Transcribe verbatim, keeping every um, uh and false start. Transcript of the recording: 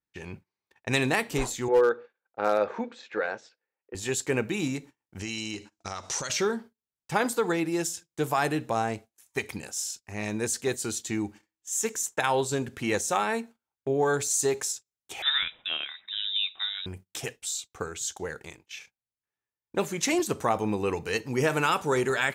And then in that case, your uh, hoop stress is just going to be the uh, pressure times the radius divided by thickness. And this gets us to six thousand P S I or six kips per square inch. Now, if we change the problem a little bit and we have an operator actually